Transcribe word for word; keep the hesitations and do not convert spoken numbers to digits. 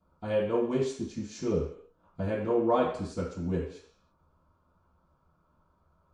I had no wish that you should. I had no right to such a wish.